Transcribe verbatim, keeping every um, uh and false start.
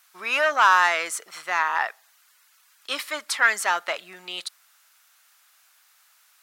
realize that if it turns out that you need